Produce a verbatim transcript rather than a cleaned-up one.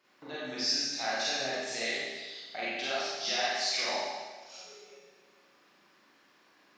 That Missus Thatcher had said, I trust Jack Straw.